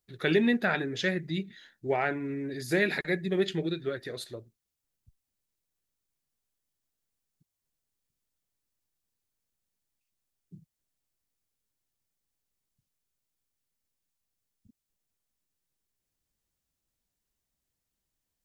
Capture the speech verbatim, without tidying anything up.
كلمني انت عن المشاهد دي، وعن ازاي الحاجات دي ما بقتش موجوده دلوقتي اصلا.